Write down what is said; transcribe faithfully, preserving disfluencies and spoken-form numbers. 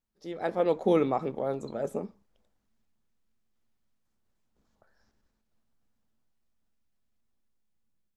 die einfach nur Kohle machen wollen, so weißt du.